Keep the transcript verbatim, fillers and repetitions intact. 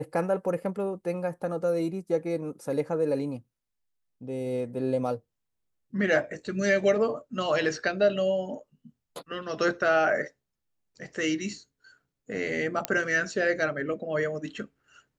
Scandal, por ejemplo, tenga esta nota de iris ya que n- se aleja de la línea de, del Lemal. Mira, estoy muy de acuerdo. No, el escándalo no, no notó esta, este iris, eh, más predominancia de caramelo, como habíamos dicho.